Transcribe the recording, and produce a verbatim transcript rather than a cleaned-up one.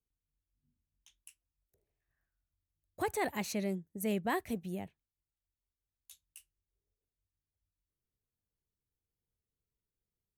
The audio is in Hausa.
Kwatar ashirin zai baka biyar.